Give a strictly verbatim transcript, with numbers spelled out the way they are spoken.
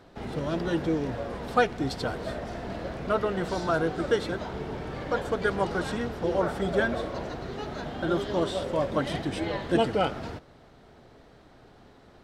So I'm going to fight this charge, not only for my reputation, but for democracy, for all Fijians, and of course for our constitution. Thank you.